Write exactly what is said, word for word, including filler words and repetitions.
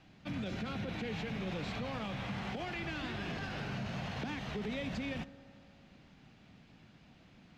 The competition with a score of forty-nine. Back with the A T and T.